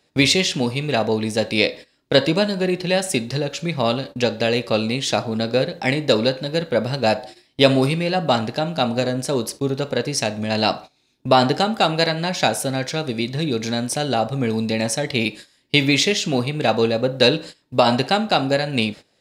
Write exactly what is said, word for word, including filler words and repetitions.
विशेष मोहीम राबवली जाते. प्रतिभानगर इथल्या सिद्धलक्ष्मी हॉल, जगदाळे कॉलनी, शाहूनगर आणि दौलतनगर प्रभागात या मोहिमेला बांधकाम कामगारांचा उत्स्फूर्त प्रतिसाद मिळाला. बांधकाम कामगारांना शासनाच्या विविध योजनांचा लाभ मिळवून देण्यासाठी ही विशेष मोहीम राबवल्याबद्दल बांधकाम कामगारांनी